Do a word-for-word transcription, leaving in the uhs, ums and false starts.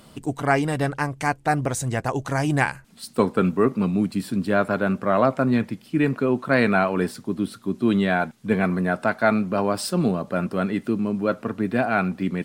Ukraina dan Angkatan Bersenjata Ukraina. Stoltenberg memuji senjata dan peralatan yang dikirim ke Ukraina oleh sekutu-sekutunya dengan menyatakan bahwa semua bantuan itu membuat perbedaan di medan